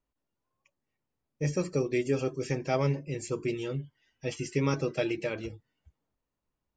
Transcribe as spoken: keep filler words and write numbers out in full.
Estos caudillos representaban, en su opinión, al sistema totalitario.